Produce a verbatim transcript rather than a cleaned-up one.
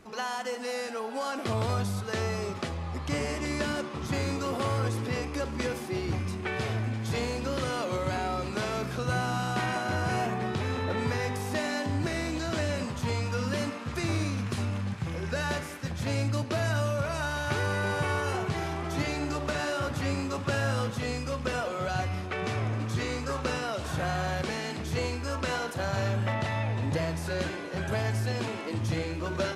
Riding in a one-horse sleigh. Giddy up, jingle horse, pick up your feet. Jingle around the clock. Mix and mingle and jingling feet. That's the Jingle Bell Rock. Jingle bell, jingle bell, jingle bell rock. Jingle bell chime and jingle bell time. Dancing and prancing in Jingle Bell.